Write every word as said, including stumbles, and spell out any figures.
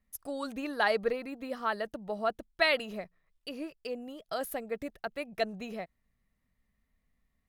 School ਦੀ library ਦੀ ਹਾਲਤ ਬਹੁਤ ਭੈੜੀ ਹੈ। ਇਹ ਇੰਨੀ ਅਸੰਗਠਿਤ ਅਤੇ ਗੰਦੀ ਹੈ।